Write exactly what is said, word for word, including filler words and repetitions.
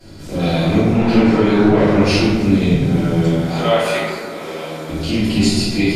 Ми можемо проігнорувати маршрутний графік, кількість